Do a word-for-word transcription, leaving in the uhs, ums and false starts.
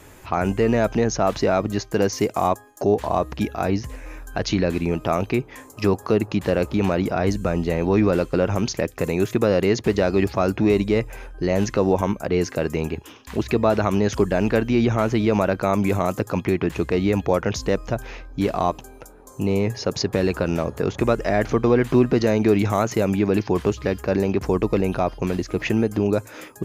हाथ देना है अपने हिसाब से, आप जिस तरह से आपको आपकी आइज़ अच्छी लग रही हो, टाँके जोकर की तरह की हमारी आइज़ बन जाएं, वही वाला कलर हम सेलेक्ट करेंगे। उसके बाद अरेज पे जाकर जो फालतू एरिया है लेंस का वो हम अरेज कर देंगे। उसके बाद हमने इसको डन कर दिया यहाँ से। ये हमारा काम यहाँ तक कंप्लीट हो चुका है। ये इंपॉर्टेंट स्टेप था, ये आपने सबसे पहले करना होता है। उसके बाद ऐड फोटो वाले टूल पे जाएंगे और यहाँ से हम ये वाली फ़ोटो सेलेक्ट कर लेंगे। फ़ोटो का लिंक आपको मैं डिस्क्रिप्शन में दूँगा।